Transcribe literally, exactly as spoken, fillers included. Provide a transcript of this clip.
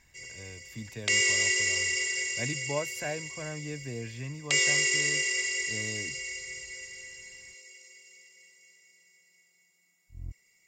فیلتر میکنم خودم، ولی باز سعی میکنم یه ورژنی باشم که